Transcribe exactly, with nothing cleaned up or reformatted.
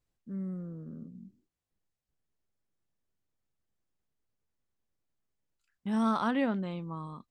うん。いやー、あるよね、今。